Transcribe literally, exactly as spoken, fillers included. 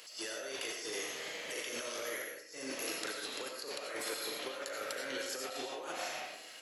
necesidad de que, se, de que nos regresen el presupuesto para infraestructura de carretera en el estado de Chihuahua.